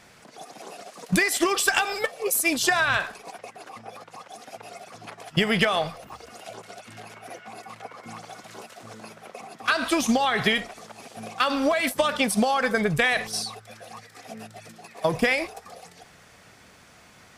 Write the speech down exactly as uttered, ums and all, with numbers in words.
This looks amazing, chat. Here we go. I'm too smart, dude. I'm way fucking smarter than the devs. Okay?